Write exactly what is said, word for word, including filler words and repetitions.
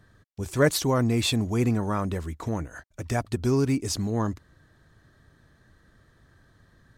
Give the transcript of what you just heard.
With threats to our nation waiting around every corner, adaptability is more important.